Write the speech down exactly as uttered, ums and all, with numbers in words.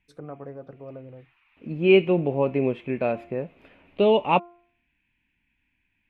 करना पड़ेगा तेरे को अलग अलग। ये तो बहुत ही मुश्किल टास्क है। तो आप